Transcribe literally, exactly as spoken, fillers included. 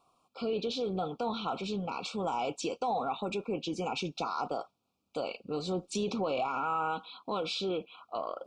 可以就是冷冻好，就是拿出来解冻，然后就可以直接拿去炸的。对，比如说鸡腿啊，或者是呃